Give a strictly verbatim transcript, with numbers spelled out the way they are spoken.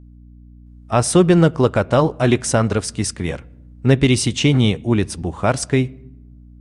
Особенно клокотал Александровский сквер на пересечении улиц Бухарской,